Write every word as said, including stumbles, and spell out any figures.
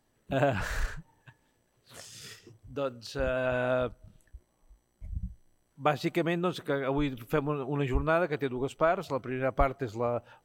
Uh, doncs uh, bàsicament doncs, que avui fem una jornada que té dues parts. La primera part és la,